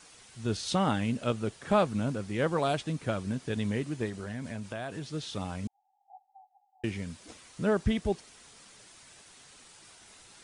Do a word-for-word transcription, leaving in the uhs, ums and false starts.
the sign of the covenant, of the everlasting covenant that he made with Abraham, and that is the sign of vision. There are people